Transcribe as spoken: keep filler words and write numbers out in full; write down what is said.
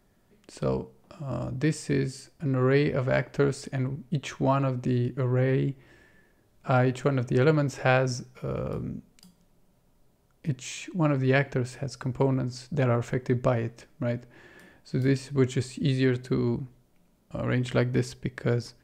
So uh, this is an array of vectors, and each one of the array, uh, each one of the elements has, um, each one of the actors has components that are affected by it, right? So this was just easier to arrange like this because